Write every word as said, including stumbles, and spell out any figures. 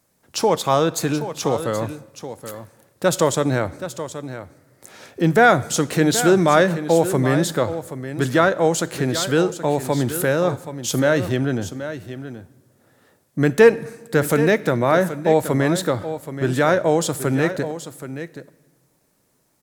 toogtredive til toogfyrre. Der står sådan her. Der står sådan her. En hver, som kendes ved mig over for mennesker, vil jeg også kendes ved over for min fader, som er i himlene. Men den, der fornægter mig over for mennesker, vil jeg også fornægte